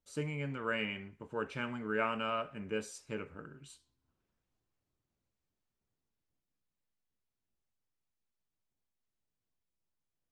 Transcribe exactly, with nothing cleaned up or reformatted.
Singing in the Rain before channeling Rihanna in this hit of hers.